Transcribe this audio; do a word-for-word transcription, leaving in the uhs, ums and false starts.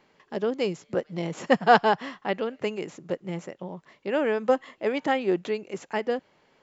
I don't think it's bird nest I don't think it's bird nest at all you know remember every time you drink it's either